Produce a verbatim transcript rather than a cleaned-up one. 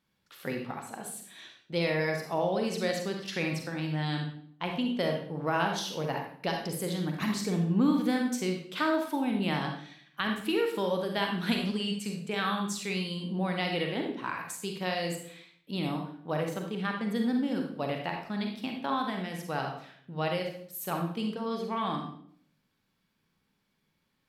free process. There's always risk with transferring them. I think the rush or that gut decision, like I'm just going to move them to California, I'm fearful that that might lead to downstream more negative impacts because, you know, what if something happens in the move? What if that clinic can't thaw them as well? What if something goes wrong?